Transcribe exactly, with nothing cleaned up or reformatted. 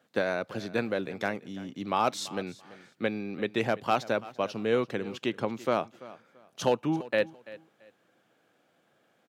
der er præsidentvalgt en gang i, i marts, men, men med det her pres, der er på Bartomeu, kan det måske komme før. Tror du, at